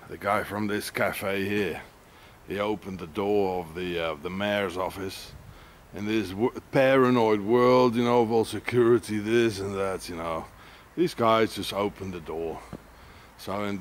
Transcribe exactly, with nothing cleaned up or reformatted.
The guy from this cafe here, he opened the door of the uh, the mayor's office. In this w paranoid world, you know, of all security, this and that, you know, these guys just opened the door. So in